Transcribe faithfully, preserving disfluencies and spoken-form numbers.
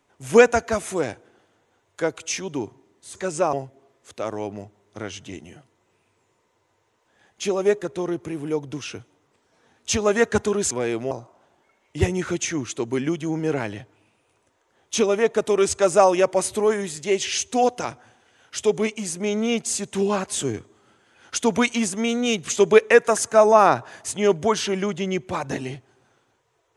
в это кафе, как к чуду сказал второму рождению. Человек, который привлек души. Человек, который своему. Я не хочу, чтобы люди умирали. Человек, который сказал, я построю здесь что-то, чтобы изменить ситуацию. Чтобы изменить, чтобы эта скала, с нее больше люди не падали.